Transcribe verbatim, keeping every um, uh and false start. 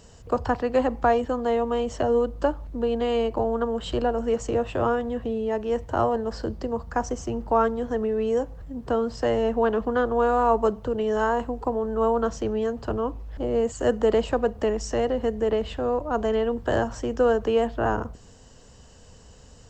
Costa Rica es el país donde yo me hice adulta. Vine con una mochila a los dieciocho años y aquí he estado en los últimos casi cinco años de mi vida. Entonces, bueno, es una nueva oportunidad, es un, como un nuevo nacimiento, ¿no? Es el derecho a pertenecer, es el derecho a tener un pedacito de tierra